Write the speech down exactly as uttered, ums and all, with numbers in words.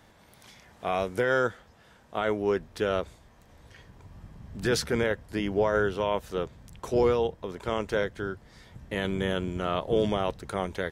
Uh, there I would uh, disconnect the wires off the coil of the contactor and then uh, ohm out the contactor.